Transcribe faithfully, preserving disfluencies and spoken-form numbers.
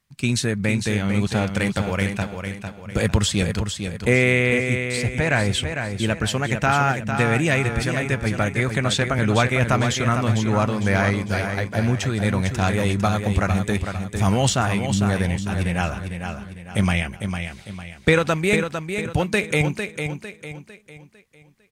quince, veinte, a mí me gusta treinta, cuarenta por ciento. Eh, se espera eso. Y la persona que está debería ir, especialmente para aquellos que no sepan, el lugar que ella está mencionando es un lugar donde hay, hay, hay mucho dinero en esta área y van a comprar gente famosa y muy adinerada en Miami. Pero también ponte en